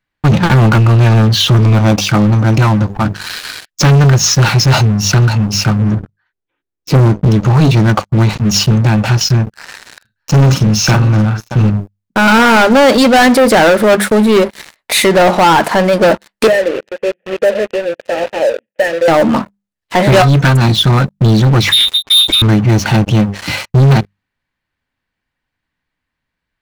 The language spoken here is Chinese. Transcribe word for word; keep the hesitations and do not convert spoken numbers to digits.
如果你按我刚刚那样说的那个调那个料的话，蘸那个吃还是很香很香的，就你不会觉得口味很清淡，它是真的挺香的。嗯啊，那一般就假如说出去吃的话，它那个店里这些鸡都会给你调好蘸料吗？还是要？一般来说，你如果去什么粤菜店，你买